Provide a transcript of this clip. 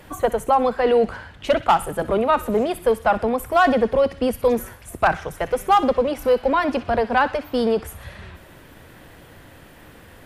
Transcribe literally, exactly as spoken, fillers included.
Святослав Михайлюк. Черкасець забронював собі місце у стартовому складі Детройт Пістонс. Спершу Святослав допоміг своїй команді переграти Фінікс.